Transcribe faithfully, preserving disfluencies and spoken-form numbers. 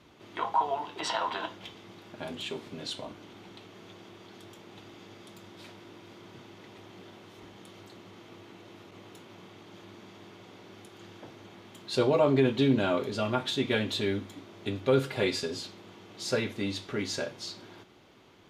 Your call is held in. And shorten this one. So what I'm going to do now is I'm actually going to, in both cases, save these presets.